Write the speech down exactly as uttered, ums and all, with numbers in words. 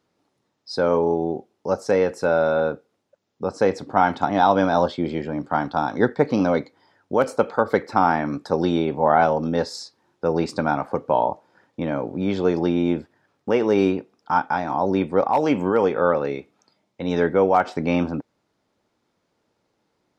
So let's say it's a let's say it's a prime time. You know, Alabama L S U is usually in prime time. You're picking the like, what's the perfect time to leave, or I'll miss the least amount of football. You know, we usually leave. Lately, I, I I'll leave. I'll leave really early, and either go watch the games in